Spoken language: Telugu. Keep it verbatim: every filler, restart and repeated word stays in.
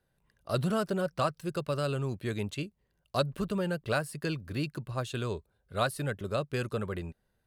అధునాతన తాత్విక పదాలను ఉపయోగించి అద్భుతమైన క్లాసికల్ గ్రీక్ భాషలో రాసినట్లుగా పేర్కొనబడింది.